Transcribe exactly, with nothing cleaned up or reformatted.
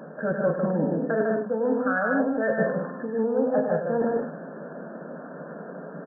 personal community, but at the same time, they're extremely efficient